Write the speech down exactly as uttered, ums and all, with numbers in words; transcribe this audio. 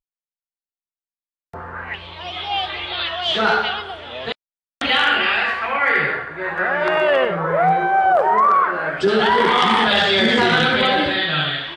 Scott. Hey, down, guys. How are you? Good. Hey. Just, you guys are